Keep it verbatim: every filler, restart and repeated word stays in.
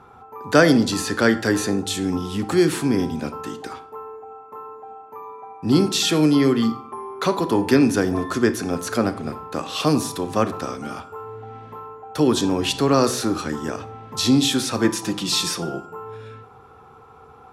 第二次世界大戦中に行方不明になっていた。認知症により過去と現在の区別がつかなくなったハンスとワルターが、当時のヒトラー崇拝や人種差別的思想、